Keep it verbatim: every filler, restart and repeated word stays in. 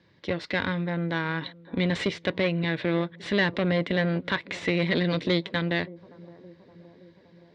Jag ska använda mina sista pengar för att släpa mig till en taxi eller något liknande.